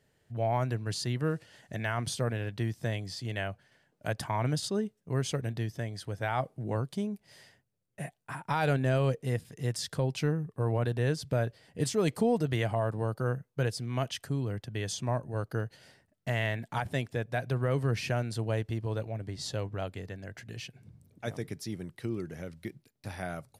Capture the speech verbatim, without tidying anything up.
wand and receiver, and now I'm starting to do things, you know, autonomously. We're starting to do things without working. I don't know if it's culture or what it is, but it's really cool to be a hard worker, but it's much cooler to be a smart worker. And I think that, that the Rover shuns away people that want to be so rugged in their tradition. I think it's even cooler to have good, to have